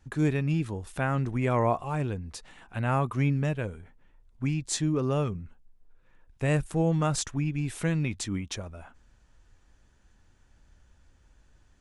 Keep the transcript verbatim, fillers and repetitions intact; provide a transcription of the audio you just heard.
Good and evil found we are our island and our green meadow, we two alone. Therefore must we be friendly to each other.